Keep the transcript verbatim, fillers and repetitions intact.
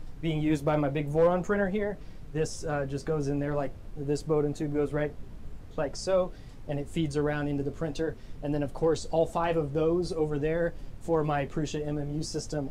being used by my big Voron printer here. This uh, just goes in there like this Bowden tube goes right like so, and it feeds around into the printer. And then of course all five of those over there for my Prusa M M U system